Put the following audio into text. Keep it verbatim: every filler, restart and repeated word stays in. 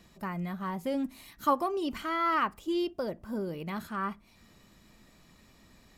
กันนะคะซึ่งเขาก็มีภาพที่เปิดเผยนะคะ